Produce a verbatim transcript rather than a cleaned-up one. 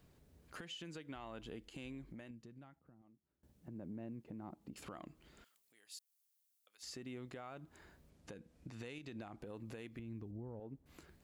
Christians acknowledge a king men did not crown and that men cannot dethrone. We are of a city of God that they did not build, they being the world,